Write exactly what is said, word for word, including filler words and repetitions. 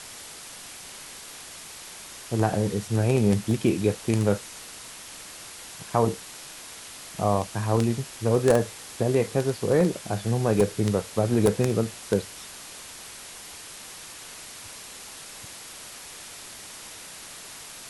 لا اسمعيني، انت ليكي اجابتين بس. حاول. اه فحاولي تزودي تسألي كذا سؤال عشان هما اجابتين بس، بعد الاجابتين يبقى انت خسرت.